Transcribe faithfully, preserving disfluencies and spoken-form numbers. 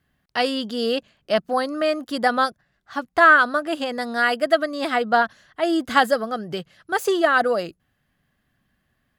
ꯑꯩꯒꯤ ꯑꯦꯄꯣꯏꯟꯠꯃꯦꯟꯠꯀꯤꯗꯃꯛ ꯍꯞꯇꯥ ꯑꯃꯒ ꯍꯦꯟꯅ ꯉꯥꯏꯒꯗꯕꯅꯤ ꯍꯥꯏꯕ ꯑꯩ ꯊꯥꯖꯕ ꯉꯝꯗꯦ꯫ ꯃꯁꯤ ꯌꯥꯔꯣꯏ꯫